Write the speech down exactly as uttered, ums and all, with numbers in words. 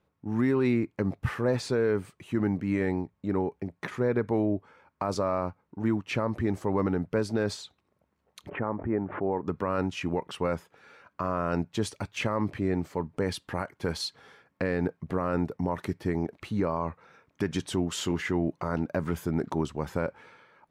really impressive human being, you know, incredible as a real champion for women in business, champion for the brand she works with, and just a champion for best practice in brand marketing, P R, digital, social, and everything that goes with it.